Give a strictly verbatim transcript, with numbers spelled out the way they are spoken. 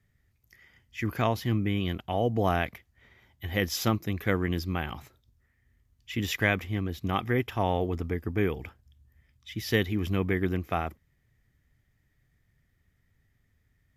She recalls him being in all black and had something covering his mouth. She described him as not very tall with a bigger build. She said he was no bigger than five.